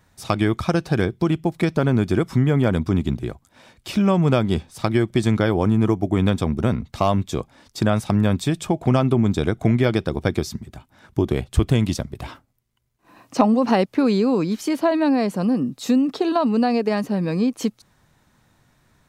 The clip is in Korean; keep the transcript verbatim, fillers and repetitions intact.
사교육 카르텔을 뿌리 뽑겠다는 의지를 분명히 하는 분위기인데요. 킬러 문항이 사교육비 증가의 원인으로 보고 있는 정부는 다음 주 지난 삼 년치 초고난도 문제를 공개하겠다고 밝혔습니다. 보도에 조태인 기자입니다. 정부 발표 이후 입시 설명회에서는 준 킬러 문항에 대한 설명이 집